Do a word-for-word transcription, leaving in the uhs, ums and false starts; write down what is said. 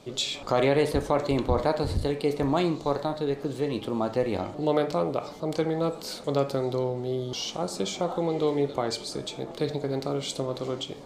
Deci, cariera este foarte importantă, să înțeleg că este mai importantă decât venitul material. Momentan, da. Am terminat odată în două mii șase și acum în două mii paisprezece, tehnică dentară și stomatologie.